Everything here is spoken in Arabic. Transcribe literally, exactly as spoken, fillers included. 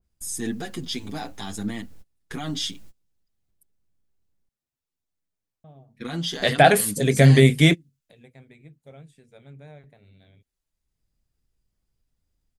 بس الباكجينج بقى بتاع زمان. كرانشي. اه. كرانشي انت ايام ما كان عارف اللي كان زيزان. بيجيب اللي كان بيجيب كرانش زمان ده كان